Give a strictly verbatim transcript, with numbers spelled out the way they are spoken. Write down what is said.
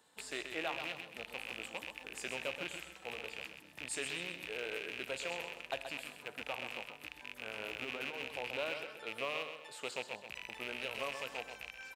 c'est élargir notre offre de soins. C'est donc un plus pour nos patients. Il s'agit euh, de patients actifs la plupart du temps. Euh, globalement, une tranche d'âge vingt à soixante ans. On peut même dire vingt à cinquante ans.